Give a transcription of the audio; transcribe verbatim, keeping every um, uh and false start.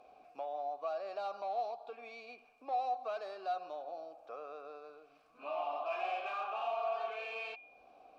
Mon valet la monte, lui, mon valet la monte. Mon valet la monte, lui.